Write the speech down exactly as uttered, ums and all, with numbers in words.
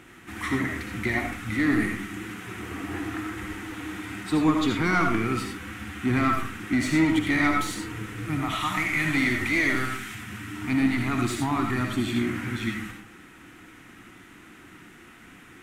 correct gap gain. So what you have is, you have these huge gaps in the high end of your gear, and then you have the smaller gaps as you as you